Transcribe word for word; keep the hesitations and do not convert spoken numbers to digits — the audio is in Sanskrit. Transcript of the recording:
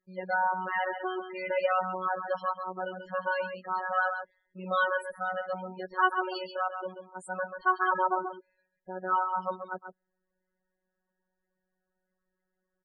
यदा मायां क्रीडयामासः समर्थः एकाः विमानस्थानकं यथा समये प्राप्तुम् असमर्थः भवम् तदा अहम्